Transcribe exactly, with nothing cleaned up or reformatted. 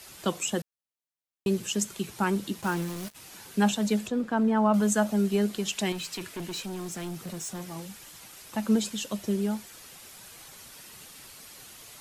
To przeddzień wszystkich pań i pani. Nasza dziewczynka miałaby zatem wielkie szczęście, gdyby się nią zainteresował. Tak myślisz, Otylio?